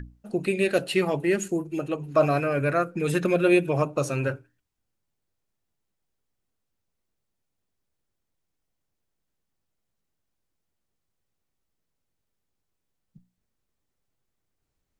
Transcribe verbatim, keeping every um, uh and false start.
Cooking एक अच्छी hobby है, फूड मतलब बनाना वगैरह, मुझे तो मतलब ये बहुत पसंद है।